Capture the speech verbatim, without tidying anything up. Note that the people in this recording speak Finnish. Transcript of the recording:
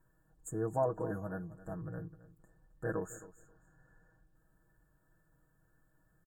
Se ei ole valkoihoinen tämmöinen perus